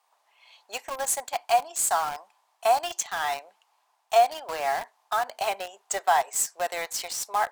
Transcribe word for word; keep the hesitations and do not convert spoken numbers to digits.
You can listen to any song, anytime, anywhere, on any device, whether it's your smartphone